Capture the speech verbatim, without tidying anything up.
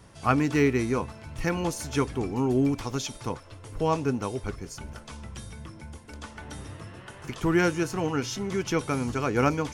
아미데일에 이어 테모스 지역도 오늘 오후 다섯 시부터 포함된다고 발표했습니다. 빅토리아주에서는 오늘 신규 지역 감염자가 열한 명